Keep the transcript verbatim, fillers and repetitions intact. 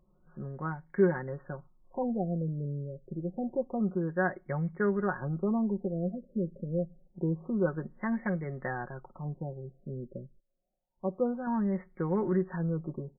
함과 그 안에서 성장하는 능력, 그리고 선택한 교회가 영적으로 안전한 곳이라는 확신을 통해 내 실력은 향상된다라고 강조하고 있습니다. 어떤 상황에서도 우리 자녀들이